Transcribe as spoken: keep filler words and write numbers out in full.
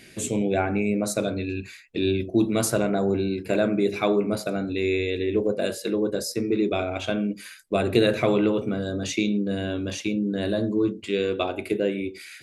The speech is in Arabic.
ويعني مثلا ال- الكود مثلا او الكلام بيتحول مثلا ل- للغه أس لغه اسمبلي، عشان بعد كده يتحول لغه ماشين ماشين لانجويج، بعد كده